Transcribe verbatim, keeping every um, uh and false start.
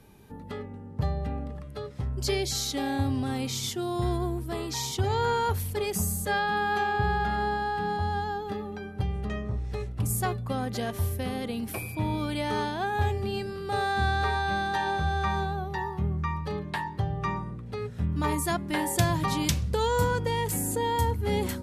De chama e chuva, enxofre e sal, que sacode a fera em fúria animal. Mas apesar de